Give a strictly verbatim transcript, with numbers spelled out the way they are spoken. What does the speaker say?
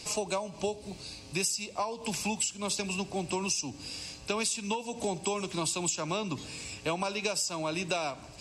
afogar um pouco desse alto fluxo que nós temos no contorno sul. Então esse novo contorno que nós estamos chamando é uma ligação ali da